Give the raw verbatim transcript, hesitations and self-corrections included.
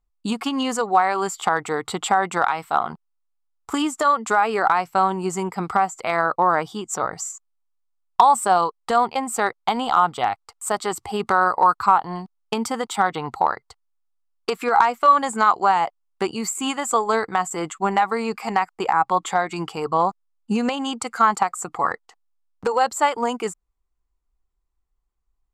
You can use a wireless charger to charge your iPhone. Please don't dry your iPhone using compressed air or a heat source. Also, don't insert any object, such as paper or cotton, into the charging port. If your iPhone is not wet, but you see this alert message whenever you connect the Apple charging cable, you may need to contact support. The website link is